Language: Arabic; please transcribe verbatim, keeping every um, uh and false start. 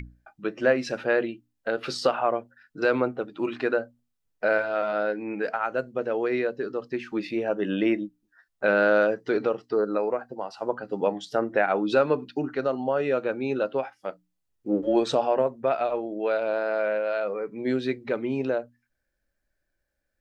بتلاقي سفاري آه، في الصحراء زي ما انت بتقول كده. آه، قعدات بدوية تقدر تشوي فيها بالليل. آه، تقدر ت... لو رحت مع أصحابك هتبقى مستمتع، وزي ما بتقول كده المية جميلة تحفة، وسهرات بقى وميوزك جميلة.